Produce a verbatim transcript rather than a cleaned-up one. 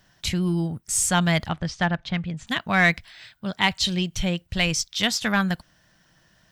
two summit of the Startup Champions Network will actually take place just around the